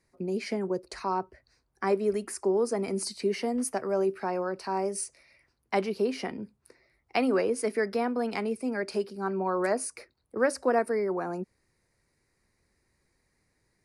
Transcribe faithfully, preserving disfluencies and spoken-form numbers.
nation with top Ivy League schools and institutions that really prioritize education. Anyways, if you're gambling anything or taking on more risk, risk whatever you're willing.